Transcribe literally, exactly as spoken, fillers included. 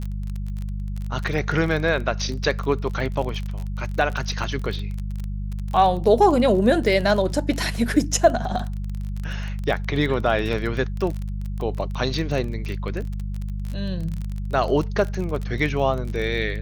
아 그래 그러면은 나 진짜 그것도 가입하고 싶어. 가, 나랑 같이 가줄 거지. 아, 너가 그냥 오면 돼. 난 어차피 다니고 있잖아. 야 그리고 나 이제 요새 또 뭐 막 관심사 있는 게 있거든? 응. 나 옷 같은 거 되게 좋아하는데